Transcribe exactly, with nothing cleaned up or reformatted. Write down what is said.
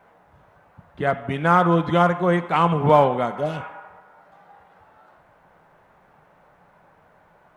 क्या बिना रोजगार को एक काम हुआ होगा क्या?